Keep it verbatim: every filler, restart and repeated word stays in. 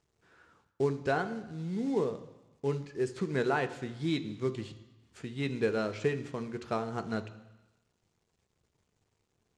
und dann nur, und es tut mir leid für jeden, wirklich für jeden, der da Schäden von getragen hat, hat